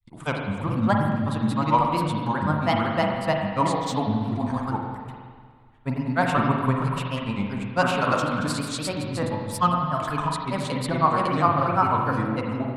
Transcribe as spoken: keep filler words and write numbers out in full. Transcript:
When